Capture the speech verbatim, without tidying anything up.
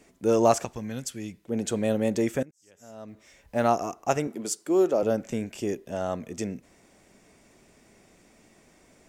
the last couple of minutes, we went into a man-to-man defense. Yes. Um, and I, I think it was good. I don't think it um, it didn't